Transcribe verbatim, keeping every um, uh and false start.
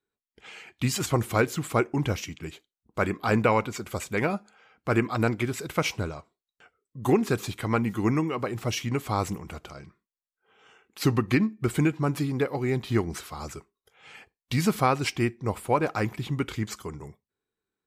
Dies ist von Fall zu Fall unterschiedlich. Bei dem einen dauert es etwas länger, bei dem anderen geht es etwas schneller. Grundsätzlich kann man die Gründung aber in verschiedene Phasen unterteilen. Zu Beginn befindet man sich in der Orientierungsphase. Diese Phase steht noch vor der eigentlichen Betriebsgründung.